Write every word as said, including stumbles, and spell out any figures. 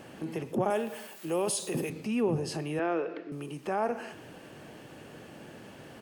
ante el cual los efectivos de sanidad militar